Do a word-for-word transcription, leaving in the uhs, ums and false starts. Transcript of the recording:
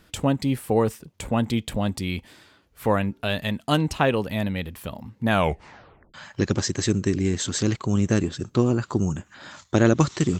twenty-fourth, twenty twenty for an, uh, an untitled animated film. Now, la capacitación de líderes sociales comunitarios en todas las comunas para la posterior